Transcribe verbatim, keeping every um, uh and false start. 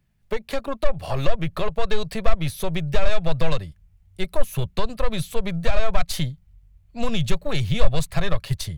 ଅପେକ୍ଷାକୃତ ଭଲ ବିକଳ୍ପ ଦେଉଥିବା ବିଶ୍ୱବିଦ୍ୟାଳୟ ବଦଳରେ ଏକ ସ୍ୱତନ୍ତ୍ର ବିଶ୍ୱବିଦ୍ୟାଳୟ ବାଛି ମୁଁ ନିଜକୁ ଏହି ଅବସ୍ଥାରେ ରଖିଛି।